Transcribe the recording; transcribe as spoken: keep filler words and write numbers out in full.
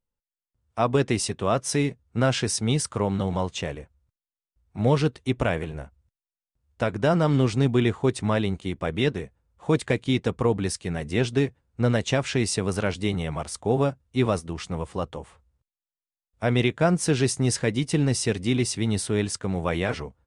Об этой ситуации наши СМИ скромно умолчали. Может, и правильно. Тогда нам нужны были хоть маленькие победы, хоть какие-то проблески надежды на начавшееся возрождение морского и воздушного флотов. Американцы же снисходительно сердились венесуэльскому вояжу,